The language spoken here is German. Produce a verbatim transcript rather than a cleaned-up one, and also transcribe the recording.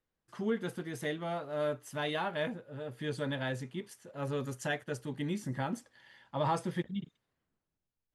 Cool, dass du dir selber äh, zwei Jahre äh, für so eine Reise gibst. Also das zeigt, dass du genießen kannst. Aber hast du für dich